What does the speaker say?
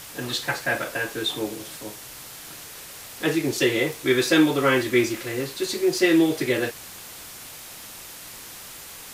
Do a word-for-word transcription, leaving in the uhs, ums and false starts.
and just cascade back down to the small waterfall. As you can see here, we've assembled the range of Easy Clears, just so you can see them all together.